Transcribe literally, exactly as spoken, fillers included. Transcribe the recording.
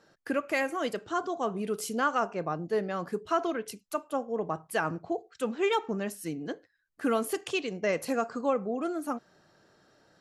그렇게 해서 이제 파도가 위로 지나가게 만들면 그 파도를 직접적으로 맞지 않고 좀 흘려보낼 수 있는 그런 스킬인데 제가 그걸 모르는 상황